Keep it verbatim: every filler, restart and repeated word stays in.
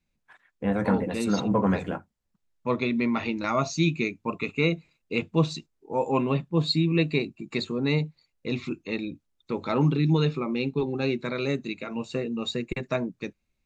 en esas Ok, cantinas. Es una- un sí, poco porque, mezcla. porque me imaginaba así, que, porque es que es posible, o, o no es posible que, que, que suene el, fl- el tocar un ritmo de flamenco en una guitarra eléctrica, no sé, no sé qué tan, qué